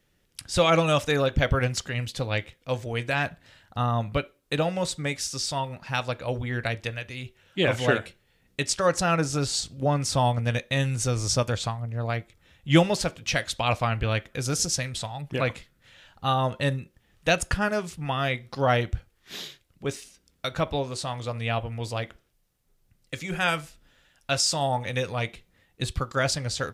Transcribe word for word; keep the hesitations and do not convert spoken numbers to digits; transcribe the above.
So I don't know if they like peppered in screams to like avoid that. Um, but it almost makes the song have like a weird identity. Yeah, of sure. Like, it starts out as this one song and then it ends as this other song. And you're like, you almost have to check Spotify and be like, is this the same song? Yeah. Like, um, and that's kind of my gripe with a couple of the songs on the album was like, if you have a song and it like is progressing a certain